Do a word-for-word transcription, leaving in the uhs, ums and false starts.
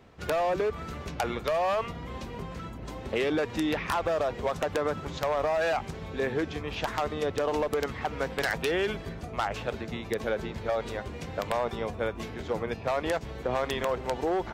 ثالث الغام هي التي حضرت وقدمت مستوى رائع لهجن الشحانية جر الله بن محمد بن عديل مع عشر دقيقة ثلاثين ثانية ثمانية وثلاثين جزء من الثانية. تهانينا والف مبروك.